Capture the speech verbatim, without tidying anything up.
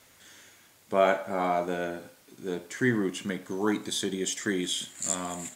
But uh, the the tree roots make great deciduous trees. Um,